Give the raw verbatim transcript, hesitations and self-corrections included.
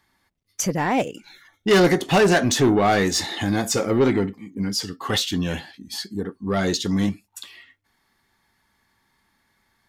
today? Yeah, look, it plays out in two ways, and that's a really good, you know, sort of question you you raised, and we